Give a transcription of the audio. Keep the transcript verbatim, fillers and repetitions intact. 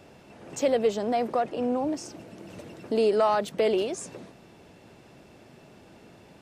television, they've got enormously large bellies.